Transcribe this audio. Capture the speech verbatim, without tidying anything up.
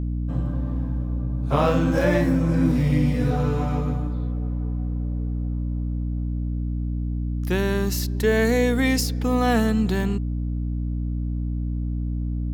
Hallelujah. This day resplendent